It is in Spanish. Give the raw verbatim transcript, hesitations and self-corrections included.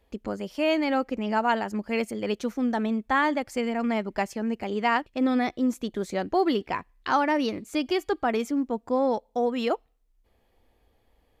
tipos de género, que negaba a las mujeres el derecho fundamental de acceder a una educación de calidad en una institución pública. Ahora bien, sé que esto parece un poco obvio,